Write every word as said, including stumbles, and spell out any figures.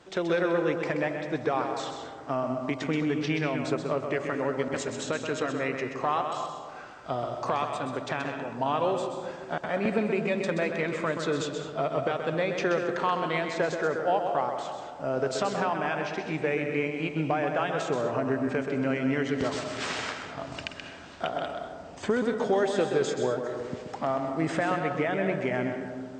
to literally connect the dots um, between the genomes of, of different organisms, such as our major crops, uh, crops and botanical models, uh, and even begin to make inferences uh, about the nature of the common ancestor of all crops uh, that somehow managed to evade being eaten by a dinosaur one hundred fifty million years ago. Um, uh, through the course of this work, um, we found again and again